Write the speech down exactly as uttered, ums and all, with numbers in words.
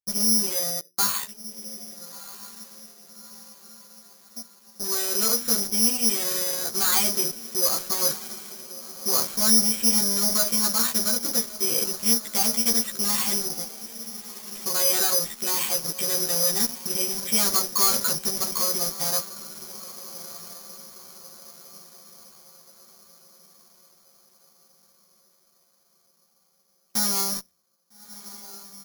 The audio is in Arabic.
بحر، والأقصر دي معابد وآثار، وأسوان دي فيها النوبة فيها بحر برضه، بس البيوت بتاعتها كده شكلها حلو، صغيرة وشكلها حلو كده ملونة، فيها بكار كرتون بكار لو تعرف. اه